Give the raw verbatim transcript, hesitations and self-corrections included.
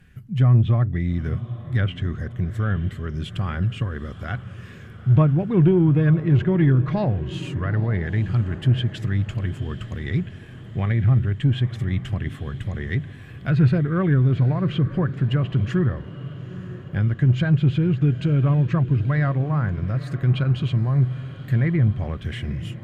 John Zogby, the guest who had confirmed for this time, sorry about that. But what we'll do then is go to your calls right away at eight hundred, two six three, two four two eight, one eight hundred, two six three, two four two eight. As I said earlier, there's a lot of support for Justin Trudeau. And the consensus is that uh, Donald Trump was way out of line, and that's the consensus among Canadian politicians.